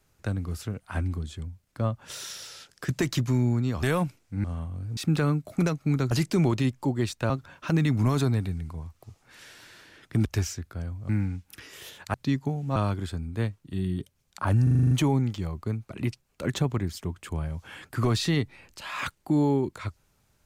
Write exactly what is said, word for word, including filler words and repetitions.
있다는 것을 안 거죠. 그러니까 그때 기분이 어때요? 음, 어, 심장은 콩닥콩닥 아직도 못 잊고 계시다. 하늘이 무너져 내리는 것 같고. 근데 됐을까요? 음, 아, 뛰고 막 그러셨는데 이 안 좋은 기억은 빨리 떨쳐버릴수록 좋아요. 그것이 자꾸 각